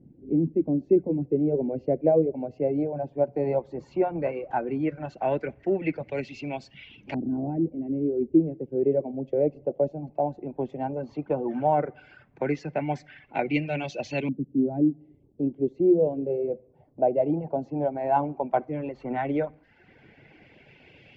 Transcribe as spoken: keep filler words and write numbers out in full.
En este consejo hemos tenido, como decía Claudio, como decía Diego, una suerte de obsesión de abrirnos a otros públicos. Por eso hicimos carnaval en Anerio Vitigno este febrero con mucho éxito. Por eso nos estamos incursionando en ciclos de humor. Por eso estamos abriéndonos a hacer un festival inclusivo donde bailarines con síndrome de Down compartieron el escenario